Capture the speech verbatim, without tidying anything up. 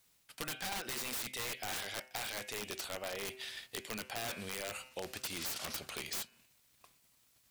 pour ne pas les inciter à arrêter de travailler et pour ne pas nuire aux petites entreprises.